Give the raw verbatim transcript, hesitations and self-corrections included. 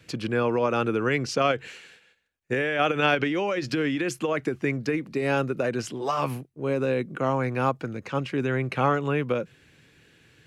to Janelle right under the ring. So, yeah, I don't know, but you always do. You just like to think deep down that they just love where they're growing up and the country they're in currently, but